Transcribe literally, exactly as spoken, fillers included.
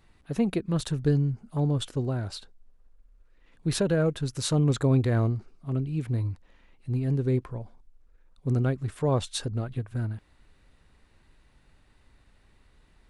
I think it must have been almost the last. We set out as the sun was going down on an evening in the end of April, when the nightly frosts had not yet vanished.